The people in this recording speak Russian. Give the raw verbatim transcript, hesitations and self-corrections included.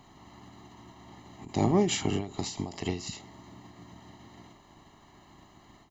давай шрека смотреть